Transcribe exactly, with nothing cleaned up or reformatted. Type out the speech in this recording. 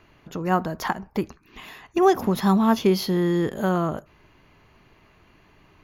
主要的产地。因为苦橙花其实呃